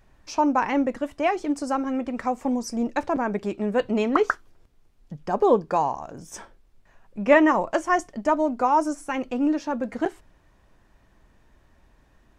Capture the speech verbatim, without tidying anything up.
schon bei einem Begriff, der euch im Zusammenhang mit dem Kauf von Musselin öfter mal begegnen wird, nämlich Double Gauze. Genau, es heißt Double Gauze, es ist ein englischer Begriff.